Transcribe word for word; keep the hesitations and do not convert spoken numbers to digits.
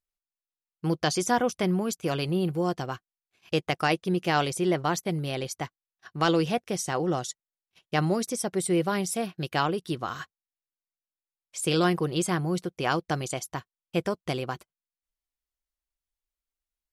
Mutta sisarusten muisti oli niin vuotava, että kaikki mikä oli sille vastenmielistä, valui hetkessä ulos, ja muistissa pysyi vain se, mikä oli kivaa. Silloin kun isä muistutti auttamisesta, he tottelivat.